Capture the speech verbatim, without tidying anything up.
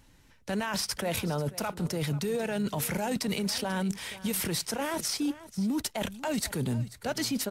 Daarnaast krijg je dan het trappen tegen deuren of ruiten inslaan. Je frustratie moet eruit kunnen. Dat is iets wat